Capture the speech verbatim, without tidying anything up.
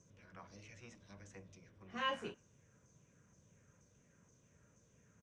ดอกนี้แค่ที่สิบห้าเปอร์เซ็นต์จริงครับคุณห้าสิบ